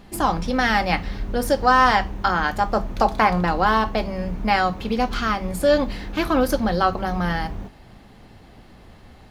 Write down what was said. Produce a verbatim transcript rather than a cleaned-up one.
สองที่มาเนี่ยรู้สึกว่าจะตกตกแต่งแบบว่าเป็นแนวพิพิธภัณฑ์ซึ่งให้ความรู้สึกเหมือนเรากำลังมา